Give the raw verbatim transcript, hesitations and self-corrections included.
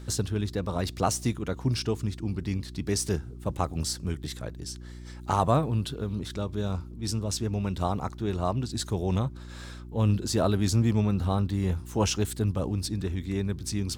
dass natürlich der Bereich Plastik oder Kunststoff nicht unbedingt die beste Verpackungsmöglichkeit ist. Aber, und ähm, ich glaube, wir wissen, was wir momentan aktuell haben, das ist Corona. Und Sie alle wissen, wie momentan die Vorschriften bei uns in der Hygiene bzw.